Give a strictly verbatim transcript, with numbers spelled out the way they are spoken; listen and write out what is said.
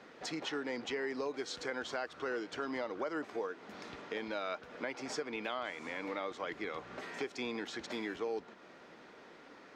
teacher named Jerry Logus, tenor sax player, that turned me on to Weather Report in uh, nineteen seventy-nine, man, when I was like, you know, fifteen or sixteen years old.